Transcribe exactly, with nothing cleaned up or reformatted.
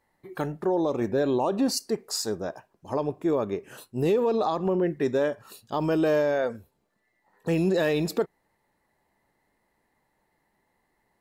controller ಇದೆ, logistics ಇದೆ, ಬಹಳ ಮುಖ್ಯವಾಗಿ ನೇವಲ್ ಆರ್ಮಮೆಂಟ್ ಇದೆ, ಆಮೇಲೆ ಇನ್ ಇನ್ಸ್ಪೆಕ್ಟ್